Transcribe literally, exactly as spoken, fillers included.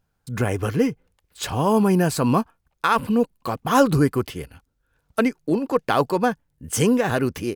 ड्राइभरले छ महिनासम्म आफ्नो कपाल धोएको थिएन अनि उनको टाउकोमा झिँगाहरू थिए।